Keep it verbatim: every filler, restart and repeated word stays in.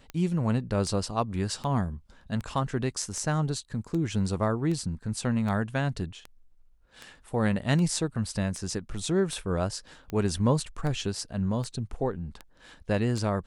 even when it does us obvious harm, and contradicts the soundest conclusions of our reason concerning our advantage. For in any circumstances it preserves for us what is most precious and most important, that is, our